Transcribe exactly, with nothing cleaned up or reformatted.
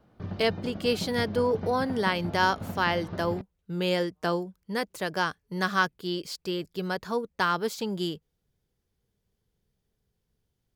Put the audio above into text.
application ꯑꯗꯨ ꯑꯣꯟꯂꯥꯏꯟꯗ file ꯇꯧ, ꯃꯦꯜ ꯇꯧ ꯅꯠꯇ꯭ꯔꯒ ꯅꯍꯥꯛꯀꯤ ꯁ꯭ꯇꯦꯠꯀꯤ ꯃꯊꯧ ꯇꯥꯕꯁꯤꯡꯒꯤ